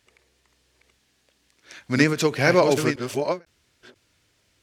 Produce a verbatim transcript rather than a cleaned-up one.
Wanneer we het ook hebben over de voor.